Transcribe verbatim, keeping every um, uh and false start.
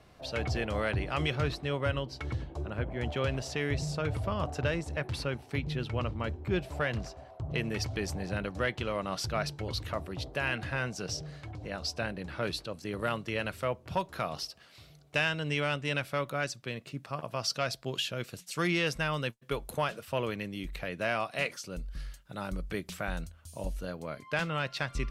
Episodes in already. I'm your host Neil Reynolds and I hope you're enjoying the series so far. Today's episode features one of my good friends in this business and a regular on our Sky Sports coverage, Dan Hanzus, the outstanding host of the Around the N F L podcast. Dan and the Around the N F L guys have been a key part of our Sky Sports show for three years now and they've built quite the following in the U K. They are excellent and I'm a big fan of their work. Dan and I chatted